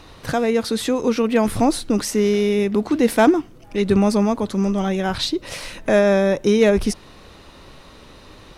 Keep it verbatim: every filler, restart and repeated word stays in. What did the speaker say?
Travailleurs sociaux aujourd'hui en France, donc c'est beaucoup des femmes, et de moins en moins quand on monte dans la hiérarchie, euh, et euh, qui